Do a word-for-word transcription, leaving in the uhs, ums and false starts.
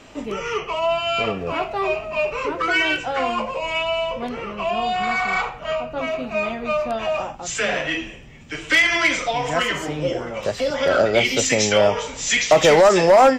Okay. How come, how come when, um, when, when girls missing, how come she's married to a, a sad, isn't it? The family is offering a reward of four hundred eighty-six dollars and sixty-two cents. Okay, one, one.